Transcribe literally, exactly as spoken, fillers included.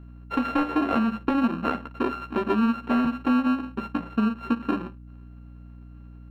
Die Schaffung eines Binnenmarktes für Dienstleistungen ist das Ziel zu tun.